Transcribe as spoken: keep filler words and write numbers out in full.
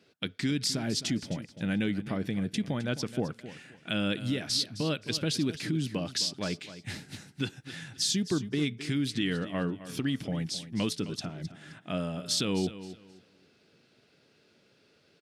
A good size two point. And I know you're probably thinking a two point, that's a fork. Uh, yes, but especially with Coues bucks, like the super big Coues deer are three points most of the time. Uh, so